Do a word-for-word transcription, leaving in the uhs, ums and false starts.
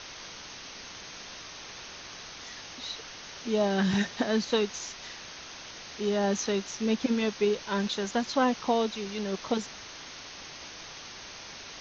Yeah, and so it's yeah, so it's making me a bit anxious. That's why I called you, you know, because